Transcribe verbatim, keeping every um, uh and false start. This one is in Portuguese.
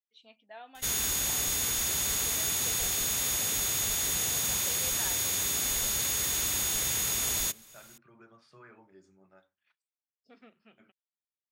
tinha que dar uma Quem sabe o problema sou eu mesmo, né.